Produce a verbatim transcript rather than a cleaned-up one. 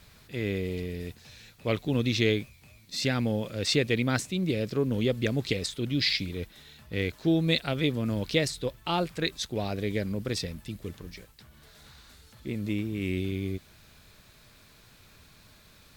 eh, qualcuno dice siamo, eh, siete rimasti indietro, noi abbiamo chiesto di uscire eh, come avevano chiesto altre squadre che erano presenti in quel progetto. Quindi